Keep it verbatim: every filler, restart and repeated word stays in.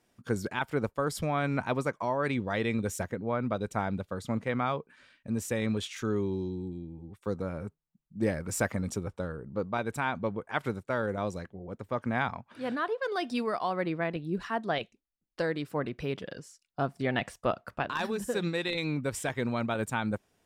because after the first one, I was like already writing the second one by the time the first one came out. And the same was true for the, yeah, the second into the third. But by the time, but after the third, I was like, well, what the fuck now? Yeah, not even like you were already writing. You had like thirty, forty pages of your next book. By the I was submitting the second one by the time the